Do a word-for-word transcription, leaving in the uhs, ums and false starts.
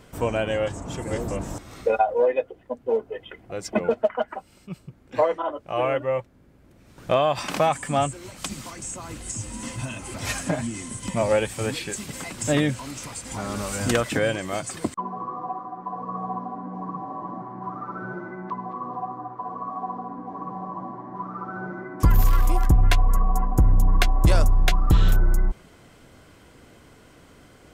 Fun anyway, should be fun. Yeah, right at the front door, bitch. Let's go. Alright, man. Alright, bro. Oh, fuck, man. Not ready for this shit. Are you? No, not really. You're training, right?